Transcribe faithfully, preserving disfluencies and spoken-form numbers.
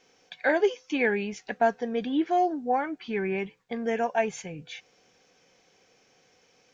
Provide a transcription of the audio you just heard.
Early theories about the medieval warm period and Little Ice Age.